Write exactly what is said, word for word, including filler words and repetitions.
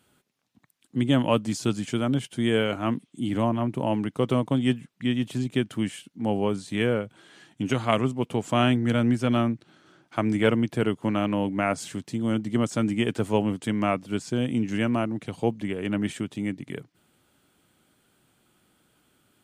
میگم عادی سازی شدنش توی هم ایران هم تو آمریکا، تا کن یه،, یه،, یه چیزی که توش موازیه، اینجا هر روز با تفنگ میرن میزنن همدیگه رو میترکونن و ماس شوتینگ و دیگه مثلا دیگه اتفاق میفته توی مدرسه اینجوری هم معلوم که خب دیگه اینم یه شوتینگ دیگه.